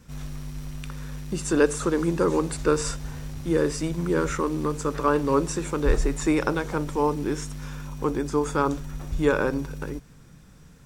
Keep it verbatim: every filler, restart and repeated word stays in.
Nicht zuletzt vor dem Hintergrund, dass I A sieben ja schon neunzehnhundertdreiundneunzig von der S E C anerkannt worden ist und insofern hier ein, ein